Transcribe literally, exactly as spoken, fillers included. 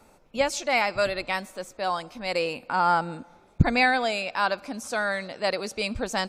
Yesterday I voted against this bill in committee, um, primarily out of concern that it was being presented